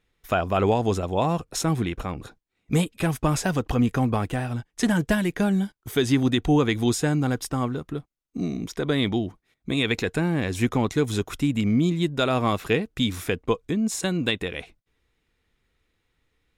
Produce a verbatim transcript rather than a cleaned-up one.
Faire valoir vos avoirs sans vous les prendre. Mais quand vous pensez à votre premier compte bancaire, tu sais, dans le temps à l'école, là, vous faisiez vos dépôts avec vos scènes dans la petite enveloppe. Là. Hum, c'était bien beau. Mais avec le temps, ce vieux compte-là vous a coûté des milliers de dollars en frais, puis vous ne faites pas une scène d'intérêt.